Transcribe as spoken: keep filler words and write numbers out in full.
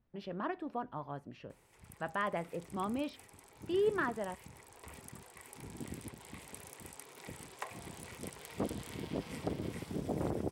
مرا طوفان آغاز می شد و بعد از اتمامش بی معذرت